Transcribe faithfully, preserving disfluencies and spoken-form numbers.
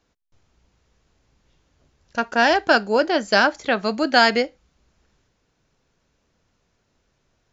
какая погода завтра в абу даби